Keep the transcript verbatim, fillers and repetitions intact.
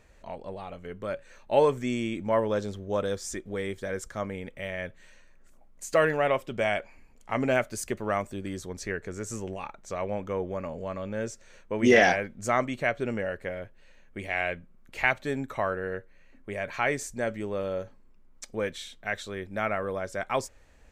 all, a lot of it, but all of the Marvel Legends What If wave that is coming. And starting right off the bat, I'm going to have to skip around through these ones here because this is a lot. So I won't go one on one on this. But we yeah. had Zombie Captain America. We had Captain Carter. We had Heist Nebula, which actually, now that I realize that, I'll,